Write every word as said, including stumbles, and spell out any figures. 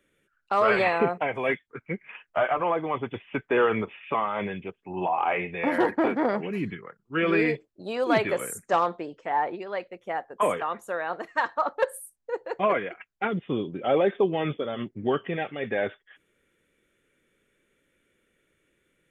Oh Right. yeah. I like I, I don't like the ones that just sit there in the sun and just lie there. It's just, what are you doing? You Really? you What are you like a doing? stompy cat. You like the cat that Oh yeah. stomps around the house. Oh yeah. Absolutely. I like the ones that I'm working at my desk